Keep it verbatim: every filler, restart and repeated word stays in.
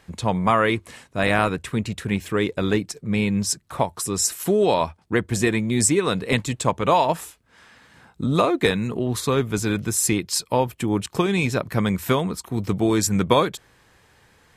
and Tom Murray. They are the twenty twenty-three Elite Men's Coxless Four, representing New Zealand. And to top it off, Logan also visited the set of George Clooney's upcoming film. It's called The Boys in the Boat.